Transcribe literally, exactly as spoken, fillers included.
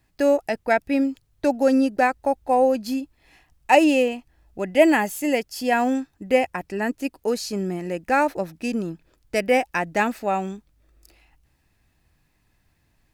to ekpaƒim togonyigba kɔkɔwo dzi eye wòɖena asi le tsia ŋu ɖe Atlantic Ocean me le Gulf of Guinea te ɖe Adamfoa ŋu.